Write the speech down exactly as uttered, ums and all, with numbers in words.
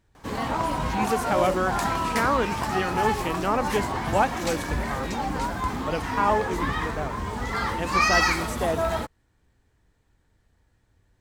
Jesus, however, challenged their notion not of just what was to come, but of how it would come about, emphasizing instead